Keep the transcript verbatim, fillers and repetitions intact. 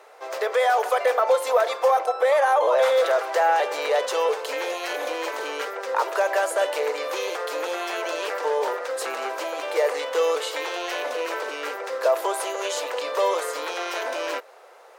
Tembea ufate mabosi walipo wakupela we. Mtafutaji achoki, amka kasa keridhiki lipo, siridhiki azitoshi, kafosi wishi kibosi.